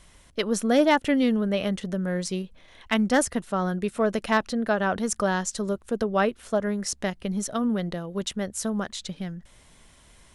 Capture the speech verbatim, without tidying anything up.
It was late afternoon when they entered the Mersey, and dusk had fallen before the captain got out his glass to look for the white fluttering speck in his own window which meant so much to him.